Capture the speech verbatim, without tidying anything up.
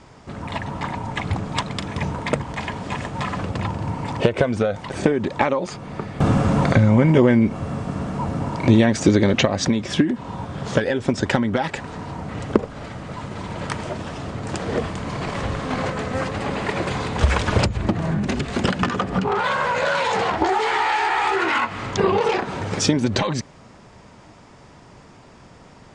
Here comes the third adult. I wonder when the youngsters are going to try to sneak through, but elephants are coming back. It seems the dogs